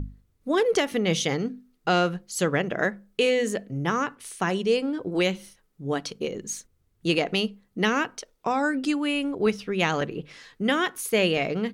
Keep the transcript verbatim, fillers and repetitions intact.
One definition of surrender is not fighting with what is. You get me? Not arguing with reality. Not saying,